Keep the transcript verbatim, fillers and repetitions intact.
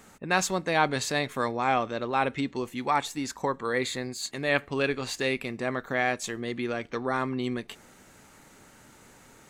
And that's one thing I've been saying for a while, that a lot of people, if you watch these corporations and they have political stake in Democrats or maybe like the Romney McCain